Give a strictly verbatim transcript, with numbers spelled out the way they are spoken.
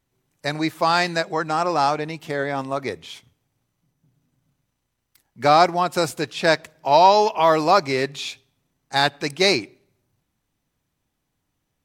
And we find that we're not allowed any carry-on luggage. God wants us to check all our luggage at the gate.